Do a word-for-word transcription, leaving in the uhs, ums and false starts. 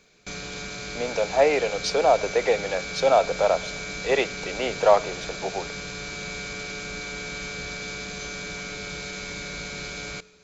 Mind on häirinud sõnade tegemine sõnade pärast, eriti nii traagilisel puhul.